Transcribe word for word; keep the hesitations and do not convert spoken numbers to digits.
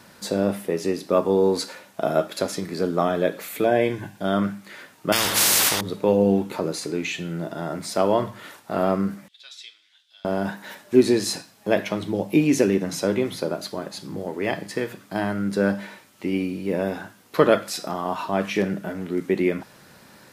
Fizzes, bubbles, uh, potassium gives a lilac flame, um, melt forms a ball, colour solution, uh, and so on. Um, potassium uh, loses electrons more easily than sodium, so that's why it's more reactive, and uh, the uh, products are hydrogen and rubidium.